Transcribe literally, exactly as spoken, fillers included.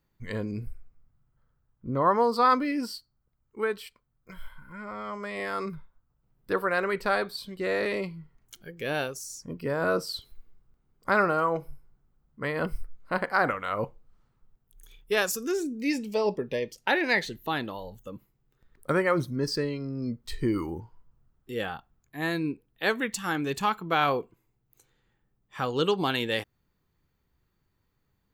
and normal zombies, which, oh man, different enemy types, yay. I guess. I guess. I don't know, man. I, I don't know. Yeah, so this these developer types, I didn't actually find all of them. I think I was missing two. Yeah, and every time they talk about how little money they